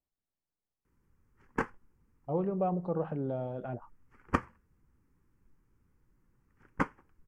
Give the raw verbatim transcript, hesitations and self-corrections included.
اول يوم بقى ممكن نروح ال- القلعه.